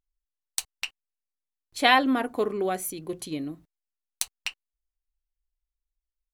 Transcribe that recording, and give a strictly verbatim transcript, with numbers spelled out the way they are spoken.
Chal mar kor lwasi gotieno